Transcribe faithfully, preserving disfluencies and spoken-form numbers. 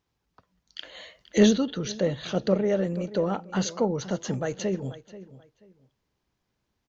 Ez dut uste, jatorriaren mitoa asko gustatzen baitzaigu.